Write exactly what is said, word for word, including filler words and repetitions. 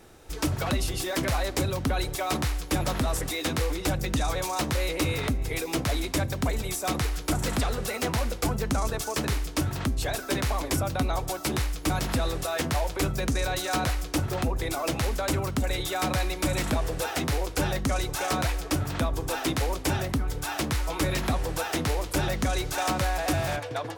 ਕਾਲੇ ਸ਼ੀਸ਼ੇ ਕਰਾਏ ਪਹਿਲੋਂ ਕਾਲੀ ਕਾਰ ਕਹਿੰਦਾ ਦੱਸ ਕੇ ਜਦੋਂ ਵੀ ਜੱਟ ਜਾਵੇ ਮਾਤੇ ਖੇਡ ਮੁਕਾਈ ਜੱਟ ਪਹਿਲੀ ਸਾਲ ਤੇ ਚੱਲਦੇ ਨੇ ਮੁੱਢ ਤੋਂ ਜੱਟਾਂ ਦੇ ਪੁੱਤਰੀ ਸ਼ਹਿਰ ਤੇਰੇ ਭਾਵੇਂ ਸਾਡਾ ਨਾਂ ਪੁੱਛ ਨਾ ਚੱਲਦਾ ਏ ਟੌਪ ਉੱਤੇ ਤੇਰਾ ਯਾਰ ਤੂੰ ਮੋਢੇ ਨਾਲ ਮੋਢਾ ਜੋੜ ਖੜੇ ਯਾਰ ਨੀ ਮੇਰੇ ਡੱਬ ਬੱਤੀ ਬੋਰ ਥੱਲੇ ਕਾਲੀ ਕਾਰ ਡੱਬ ਬੱਤੀ ਬੋਰ ਥੱਲੇ ਓ ਮੇਰੇ ਡੱਬ ਬੱਤੀ ਬੋਰ ਥੱਲੇ ਕਾਲੀ ਕਾਰ ਹੈ ਡੱਬ